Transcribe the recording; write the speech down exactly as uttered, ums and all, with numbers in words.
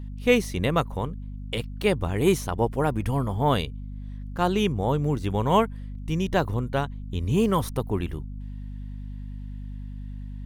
সেই চিনেমাখন একেবাৰেই চাব পৰা বিধৰ নহয়। কালি মই মোৰ জীৱনৰ তিনিটা ঘণ্টা এনেই নষ্ট কৰিলোঁ।